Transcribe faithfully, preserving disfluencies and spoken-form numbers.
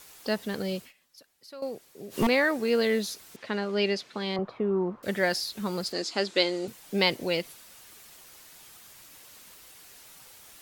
Definitely. So, so Mayor Wheeler's kind of latest plan to address homelessness has been met with